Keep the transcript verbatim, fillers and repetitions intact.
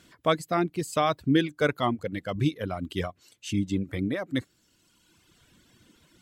पाकिस्तान के साथ मिलकर काम करने का भी ऐलान किया। शी जिनपिंग ने अपने